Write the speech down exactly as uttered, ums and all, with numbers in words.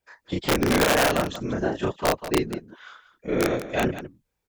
Ki kendimi bir ayarlamıştım mesela, çok tatlıydı. Ee, yani